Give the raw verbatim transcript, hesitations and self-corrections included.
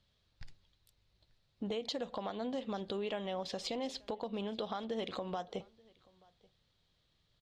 De hecho los comandantes mantuvieron negociaciones pocos minutos antes del combate.